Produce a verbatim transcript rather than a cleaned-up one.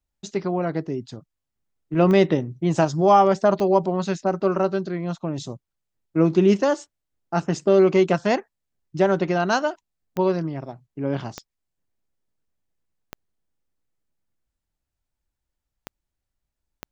este que vuela que te he dicho. Lo meten, piensas, buah, va a estar todo guapo, vamos a estar todo el rato entretenidos con eso. Lo utilizas, haces todo lo que hay que hacer, ya no te queda nada, juego de mierda, y lo dejas.